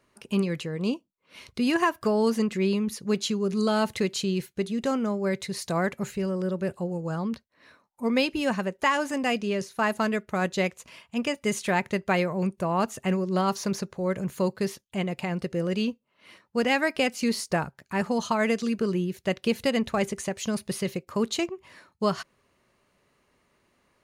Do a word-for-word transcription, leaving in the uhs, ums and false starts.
in your journey? Do you have goals and dreams which you would love to achieve, but you don't know where to start or feel a little bit overwhelmed? Or maybe you have a thousand ideas, five hundred projects, and get distracted by your own thoughts and would love some support on focus and accountability. Whatever gets you stuck, I wholeheartedly believe that Gifted and Twice Exceptional specific coaching will